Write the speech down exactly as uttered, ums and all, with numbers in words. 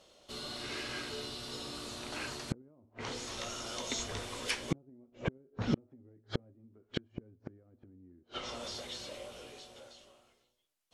Nothing very exciting, but just shows the item in use.